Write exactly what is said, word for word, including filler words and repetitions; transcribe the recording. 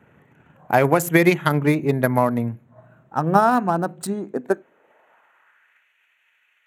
I was very hungry in the morning. Anga manapchi etak